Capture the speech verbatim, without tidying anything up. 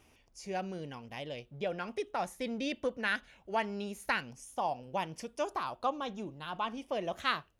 เชื่อมือน้องได้เลยเดี๋ยวน้องติดต่อซินดี้ปุ๊บนะวันนี้สั่งสองวันชุดเจ้าสาวก็มาอยู่หน้าบ้านพี่เฟิร์นแล้วค่ะ